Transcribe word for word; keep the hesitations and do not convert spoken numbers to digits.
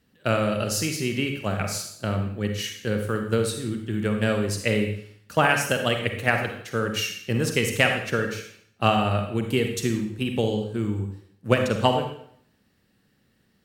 uh, a C C D class, um, which uh, for those who, who don't know is a class that like a Catholic church, in this case Catholic Church, uh, would give to people who went to public